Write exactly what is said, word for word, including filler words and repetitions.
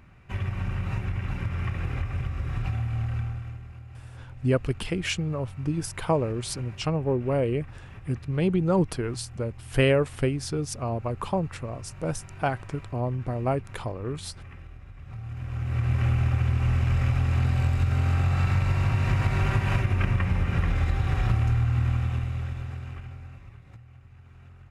The application of these colors in a general way, it may be noticed that fair faces are by contrast best acted on by light colors,